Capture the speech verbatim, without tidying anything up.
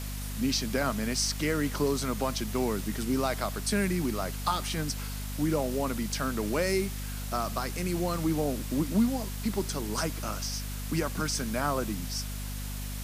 niching down, man. It's scary closing a bunch of doors because we like opportunity, we like options. We don't want to be turned away uh, by anyone. We want, we, we want people to like us. We are personalities.